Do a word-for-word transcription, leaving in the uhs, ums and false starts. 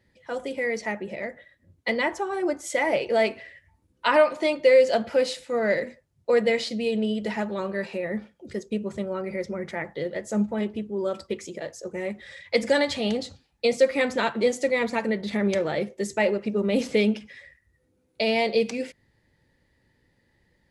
Healthy hair is happy hair. And that's all I would say. Like, I don't think there's a push for, or there should be a need to have longer hair because people think longer hair is more attractive. At some point, people loved pixie cuts, okay? It's gonna change. Instagram's not, Instagram's not gonna determine your life, despite what people may think. And if you